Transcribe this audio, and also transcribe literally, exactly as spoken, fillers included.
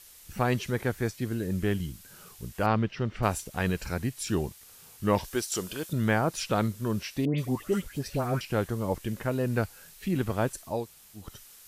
Feinschmecker-Festival in Berlin und damit schon fast eine Tradition. Noch bis zum dritten März standen und stehen gut fünfzig Veranstaltungen auf dem Kalender, viele bereits ausgebucht.